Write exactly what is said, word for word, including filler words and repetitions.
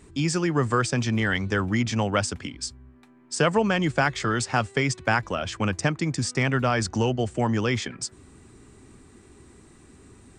easily reverse engineering their regional recipes. Several manufacturers have faced backlash when attempting to standardize global formulations,